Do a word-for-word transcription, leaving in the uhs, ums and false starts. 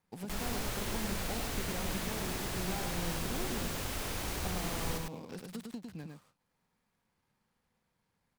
веселих прикольних обстрілів аудиторії популярної зброї, з доступних